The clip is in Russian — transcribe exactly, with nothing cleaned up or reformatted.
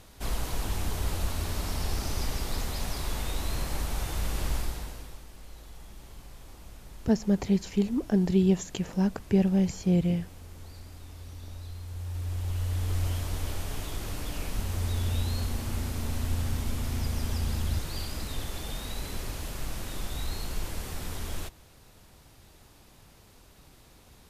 посмотреть фильм андреевский флаг первая серия.